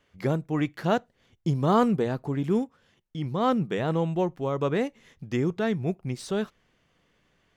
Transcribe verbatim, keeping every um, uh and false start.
বিজ্ঞান পৰীক্ষাত ইমান বেয়া কৰিলোঁ। ইমান বেয়া নম্বৰ পোৱাৰ বাবে দেউতাই মোক নিশ্চয়